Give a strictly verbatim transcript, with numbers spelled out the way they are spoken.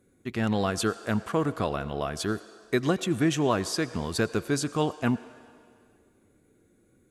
Logic Analyzer and Protocol Analyzer, it lets you visualize signals at the physical and